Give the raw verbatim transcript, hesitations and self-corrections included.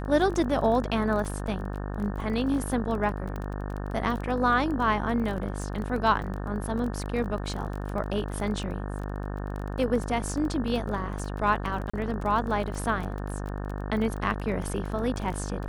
Little did the old analyst think, when penning his simple record, that after lying by unnoticed and forgotten on some obscure bookshelf for eight centuries, it was destined to be at last brought out under the broad light of science, and its accuracy fully tested